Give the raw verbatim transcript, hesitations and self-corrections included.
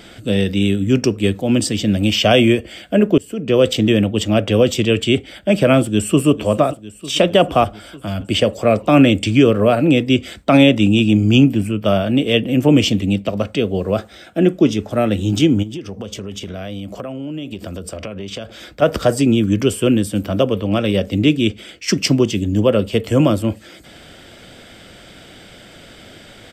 the YouTube ge comment section nang sha yu and ko su dewa chinde na ko changa dewa chire chi an kharan su su su thoda shakya pha bisha khoral ta ne digyo ro an nge di tangye di ngi gi ming du zu da ni information di ngi ta da te go ro an ko ji khoral la hinji minji ro ba chiro chi la yin khorang ne gi tanda zata re sha ta khaji ngi video son ne sun tanda ba dong ala ya dinde gi shuk chumbo ji gi nubara ke thema so